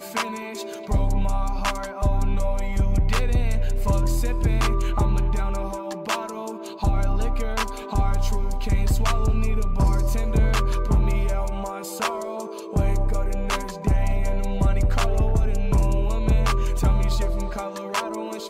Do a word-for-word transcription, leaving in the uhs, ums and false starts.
finish. Broke my heart, oh no you didn't. Fuck sipping, I'ma down a whole bottle. Hard liquor, hard truth, can't swallow. Need a bartender, put me out my sorrow. Wake up the next day and the Monte Carlo with a new woman. Tell me shit from Colorado and she